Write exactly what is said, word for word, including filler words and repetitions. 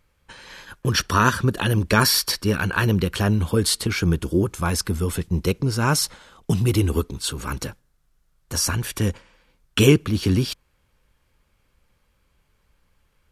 und sprach mit einem Gast, der an einem der kleinen Holztische mit rot-weiß gewürfelten Decken saß und mir den Rücken zuwandte. Das sanfte, gelbliche Licht